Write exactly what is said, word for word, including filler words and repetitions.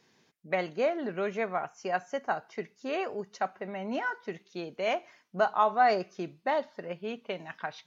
Belgel Rojava siyaseta Türkiye û çapemeniya Tirkiyeyê de bi avayekî berfirehî tê neqeşkirin.